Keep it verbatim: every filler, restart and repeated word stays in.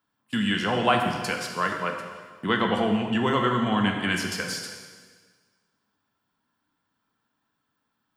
few years. Your whole life is a test, right? Like you wake up a whole, you wake up every morning and it's a test.